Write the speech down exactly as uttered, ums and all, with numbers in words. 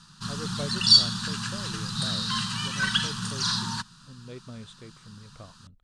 I was by this time so thoroughly embarrassed that I fled close and made my escape from the apartment.